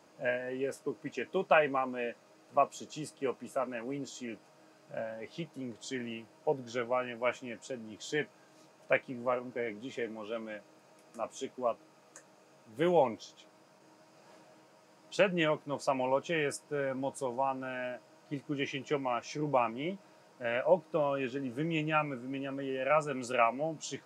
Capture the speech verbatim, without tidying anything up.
jest w kokpicie. Tutaj mamy dwa przyciski opisane windshield heating, czyli podgrzewanie właśnie przednich szyb. W takich warunkach jak dzisiaj możemy na przykład wyłączyć. Przednie okno w samolocie jest mocowane kilkudziesięcioma śrubami. Okno, jeżeli wymieniamy, wymieniamy je razem z ramą, przy